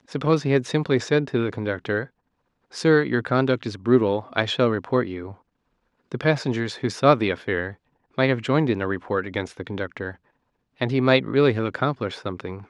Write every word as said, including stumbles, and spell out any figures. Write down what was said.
Suppose he had simply said to the conductor, "Sir, your conduct is brutal, I shall report you." The passengers who saw the affair might have joined in a report against the conductor, and he might really have accomplished something.